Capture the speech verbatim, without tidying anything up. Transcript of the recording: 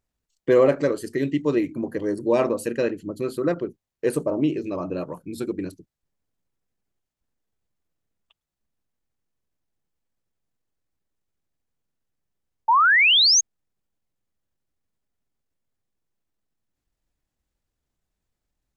Pero ahora, claro, si es que hay un tipo de como que resguardo acerca de la información del celular, pues eso para mí es una bandera roja. No sé qué opinas tú.